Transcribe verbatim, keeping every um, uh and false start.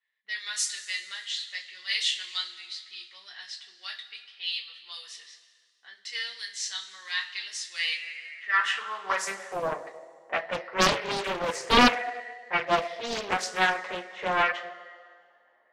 There must have been much speculation among these people as to what became of Moses, until in some miraculous way Joshua was informed that the great leader was dead and that he must now take charge